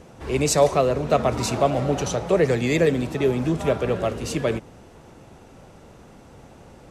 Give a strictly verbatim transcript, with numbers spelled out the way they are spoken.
En esa hoja de ruta participamos muchos actores, lo lidera el Ministerio de Industria, pero participa el